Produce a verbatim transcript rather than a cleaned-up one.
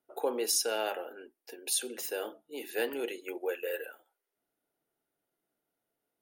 Akumisar n temsulta iban ur y-iwala ara.